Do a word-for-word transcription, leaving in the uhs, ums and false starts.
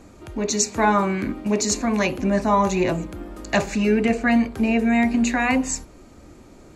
which is from which is from like the mythology of a few different Native American tribes.